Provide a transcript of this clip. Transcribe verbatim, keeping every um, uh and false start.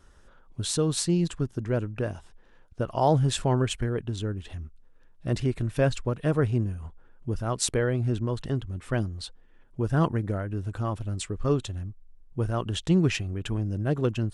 was so seized with the dread of death that all his former spirit deserted him, and he confessed whatever he knew, without sparing his most intimate friends, without regard to the confidence reposed in him, without distinguishing between the negligence